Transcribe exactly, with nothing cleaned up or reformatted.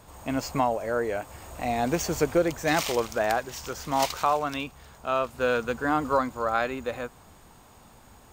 in a small area. And this is a good example of that. This is a small colony of the, the ground growing variety that has